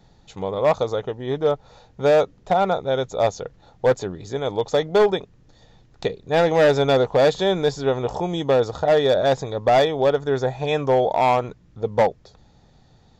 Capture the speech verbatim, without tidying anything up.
Shmuel halacha is like Rabbi Yehuda, the Tana that it's aser. What's the reason? It looks like building. Okay, now the Gemara has another question. This is Rav Nechumi bar Zechariah asking Abaye, what if there's a handle on the bolt?